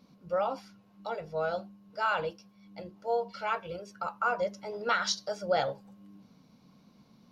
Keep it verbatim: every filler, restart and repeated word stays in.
Broth, olive oil, garlic, and pork cracklings are added and mashed as well.